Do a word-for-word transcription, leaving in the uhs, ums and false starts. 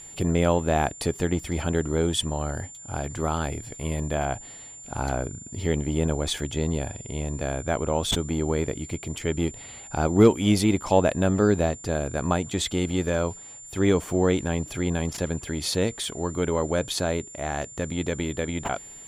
can mail that to thirty-three hundred Rosemar uh, Drive and uh, uh, here in Vienna, West Virginia. And uh, that would also be a way that you could contribute. Uh, real easy to call that number that uh, that Mike just gave you, though, three oh four, eight nine three, nine seven three six, or go to our website at w w w dot